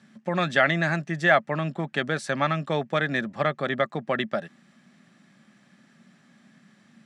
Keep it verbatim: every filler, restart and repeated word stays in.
ଆପଣ ଜାଣିନାହାନ୍ତି ଯେ ଆପଣଙ୍କୁ କେବେ ସେମାନଙ୍କ ଉପରେ ନିର୍ଭର କରିବାକୁ ପଡ଼ିପାରେ।